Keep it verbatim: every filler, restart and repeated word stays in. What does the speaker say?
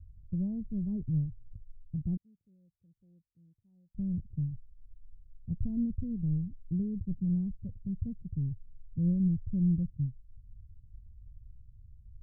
The walls were whitewashed. A dozen chairs controlled the entire furniture. Upon the table, laid with monastic simplicity, were only tin dishes.